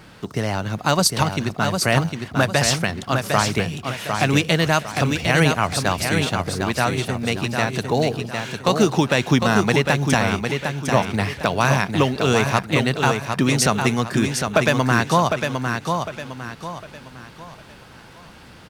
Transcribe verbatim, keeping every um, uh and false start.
สุขที่แล้วนะครับ I was talking with my friend my best friend on Friday and we ended up comparing ourselves to each other without even making that the goal ก็คือคุยไปคุยมาไม่ได้ตั้งใจหรอกนะแต่ว่าลงเอยครับ ended up doing something ก็คือไปไปมาๆก็